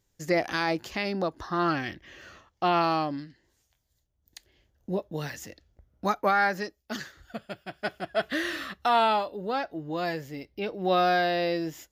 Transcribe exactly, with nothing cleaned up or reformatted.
that I came upon. Um, what was it? What was it? uh, what was it? It was